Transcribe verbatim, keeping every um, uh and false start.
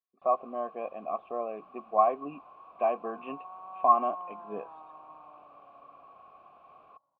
South America, and Australia, the widely divergent fauna exists.